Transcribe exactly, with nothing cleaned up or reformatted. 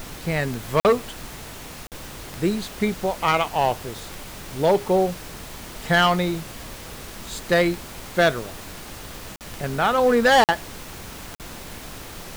can vote these people out of office, local, county, state, federal. And not only that,